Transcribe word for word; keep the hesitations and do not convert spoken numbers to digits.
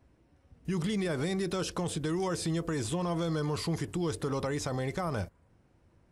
Juglindja e vendit është konsideruar si një prej zonave me më shumë fitues të lotarisë amerikane.